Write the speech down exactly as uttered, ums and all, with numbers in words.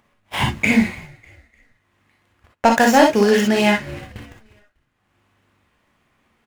Показать лыжные.